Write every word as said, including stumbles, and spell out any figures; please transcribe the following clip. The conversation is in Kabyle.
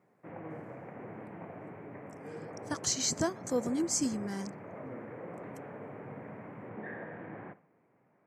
Taqcict-a tuḍen imsigman.